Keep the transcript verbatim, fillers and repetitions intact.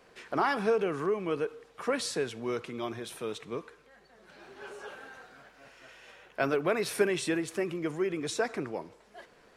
And I've heard a rumour that Chris is working on his first book. And that when he's finished it, he's thinking of reading a second one.